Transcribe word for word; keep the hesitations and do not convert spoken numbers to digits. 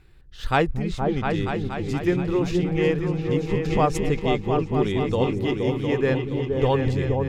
সাঁইত্রিশ মিনিটে জিতেন্দ্র সিংয়ের নিখুঁত পাস থেকে গোল করে দলকে এগিয়ে দেন ডনজেন।